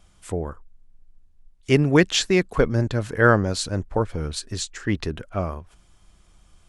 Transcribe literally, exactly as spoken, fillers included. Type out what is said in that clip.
four. In which the equipment of Aramis and Porthos is treated of.